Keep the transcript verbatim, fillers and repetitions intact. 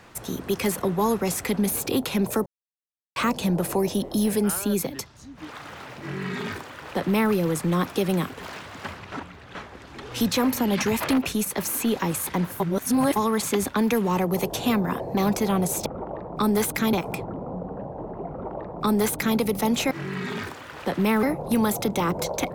because a walrus could mistake him for attack him before he even sees it. But Mario is not giving up. He jumps on a drifting piece of sea ice and follows walruses underwater with a camera mounted on a stick. On this kind of on this kind of adventure, but Mario, you must adapt to